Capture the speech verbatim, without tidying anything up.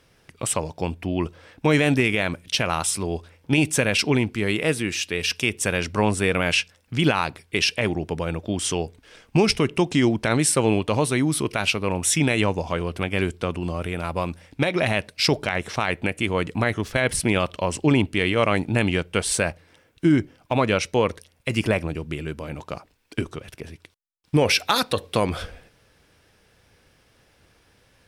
A szavakon túl. Mai vendégem Cseh László, négyszeres olimpiai ezüst és kétszeres bronzérmes, világ- és Európa-bajnok úszó. Most, hogy Tokió után visszavonult a hazai úszótársadalom színe, java hajolt meg előtte a Duna arénában. Meg lehet, sokáig fájt neki, hogy Michael Phelps miatt az olimpiai arany nem jött össze. Ő a magyar sport egyik legnagyobb élő bajnoka. Ő következik. Nos, átadtam